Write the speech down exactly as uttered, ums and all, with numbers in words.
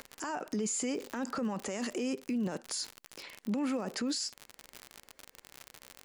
à laisser un commentaire et une note. Bonjour à tous.